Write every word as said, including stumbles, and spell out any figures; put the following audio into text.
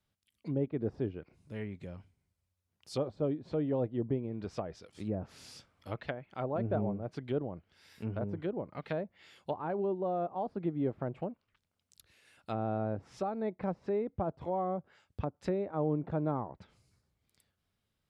make a decision. There you go. So so so you're like you're being indecisive. Yes. Okay. I like mm-hmm. that one. That's a good one. Mm-hmm. That's a good one. Okay. Well, I will uh, also give you a French one. Uh, ça n'est cassé pas trois pâtés à un canard.